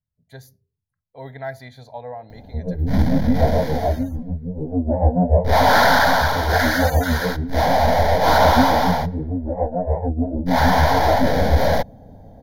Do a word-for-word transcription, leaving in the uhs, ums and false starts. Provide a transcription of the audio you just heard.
just organizations all around making a difference.